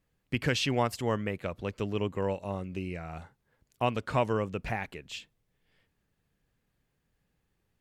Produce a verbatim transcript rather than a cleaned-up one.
because she wants to wear makeup like the little girl on the uh, on the cover of the package.